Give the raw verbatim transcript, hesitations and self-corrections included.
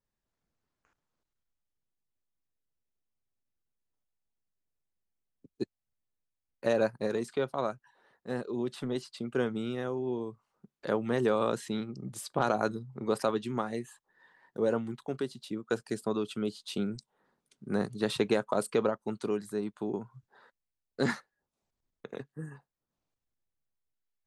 Era, era isso que eu ia falar. É, o Ultimate Team pra mim é o, é o melhor, assim, disparado. Eu gostava demais. Eu era muito competitivo com essa questão do Ultimate Team, né? Já cheguei a quase quebrar controles aí por.